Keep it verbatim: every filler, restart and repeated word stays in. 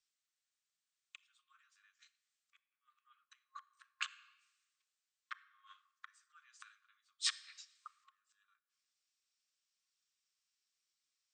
Eso podría ser ese. No, no lo tengo. Ese podría estar entre mis opciones. Voy a hacer